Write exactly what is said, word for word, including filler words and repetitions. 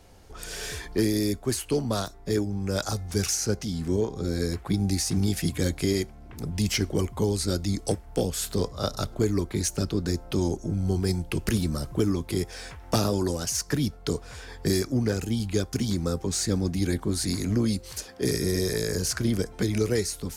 E questo ma è un avversativo, eh, quindi significa che dice qualcosa di opposto a, a quello che è stato detto un momento prima, quello che Paolo ha scritto eh, una riga prima, possiamo dire così. Lui eh, scrive: per il resto,